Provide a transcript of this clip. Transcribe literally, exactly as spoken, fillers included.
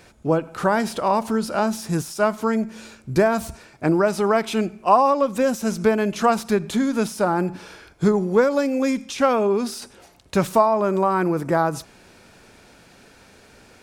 What Christ offers us, his suffering, death, and resurrection, all of this has been entrusted to the Son who willingly chose to fall in line with God's.